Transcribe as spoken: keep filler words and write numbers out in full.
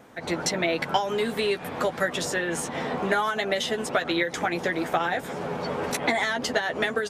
To make all new vehicle purchases non-emissions by the year twenty thirty-five, and add to that, members